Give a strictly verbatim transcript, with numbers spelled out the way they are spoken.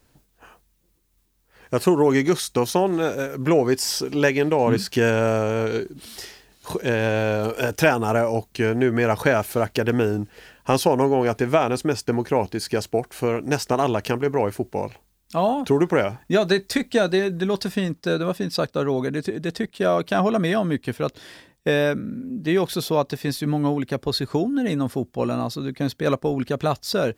Jag tror Roger Gustafsson, Blåvitts legendariska mm. eh, tränare och numera chef för akademin, han sa någon gång att det är världens mest demokratiska sport, för nästan alla kan bli bra i fotboll. Ja. Tror du på det? Ja, det tycker jag. Det, det låter fint. Det var fint sagt av Roger. Det, det tycker jag, kan jag hålla med om mycket, för att eh, det är ju också så att det finns ju många olika positioner inom fotbollen. Alltså du kan spela på olika platser.